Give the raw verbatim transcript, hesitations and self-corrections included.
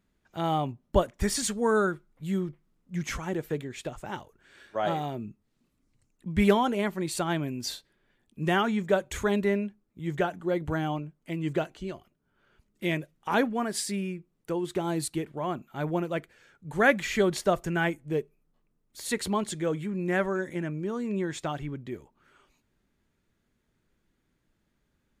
Um, but this is where you you try to figure stuff out. Right. Um, beyond Anthony Simons, now you've got Trendon, you've got Greg Brown, and you've got Keon. And I want to see those guys get run. I want to, like, Greg showed stuff tonight that six months ago you never in a million years thought he would do.